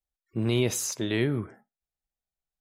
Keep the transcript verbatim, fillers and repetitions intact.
Níos lú.